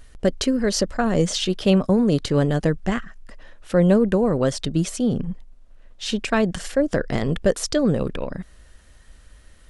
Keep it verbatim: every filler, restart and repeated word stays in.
But to her surprise she came only to another back, for no door was to be seen. She tried the further end, but still no door.